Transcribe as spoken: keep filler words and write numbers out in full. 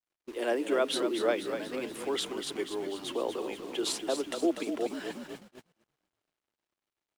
And I think you're absolutely right. And I think enforcement is a big role as well, that we just haven't told people